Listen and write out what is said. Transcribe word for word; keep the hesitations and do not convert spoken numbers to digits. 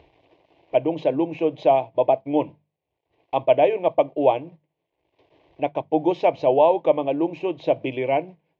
padung sa lungsod sa Babatngon. Ang padayon nga pag-uwan nakapugosab sa wow ka mga lungsod sa biliran